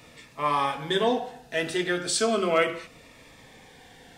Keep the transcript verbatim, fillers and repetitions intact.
uh, middle and take out the solenoid.